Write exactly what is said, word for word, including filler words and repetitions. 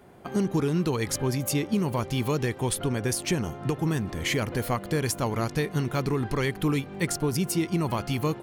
În curând, o expoziție inovativă de costume de scenă, documente și artefacte restaurate în cadrul proiectului Expoziție inovativă